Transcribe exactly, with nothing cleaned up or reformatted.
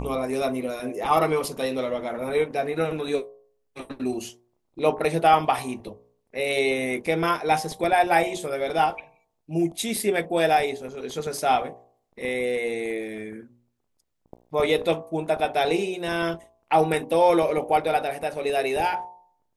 No, la dio Danilo. Ahora mismo se está yendo la vaca. Danilo, Danilo no dio luz. Los precios estaban bajitos. Eh, ¿qué más? Las escuelas la hizo, de verdad. Muchísima escuela hizo, eso, eso se sabe. Eh, Proyecto Punta Catalina, aumentó lo- los cuartos de la tarjeta de solidaridad.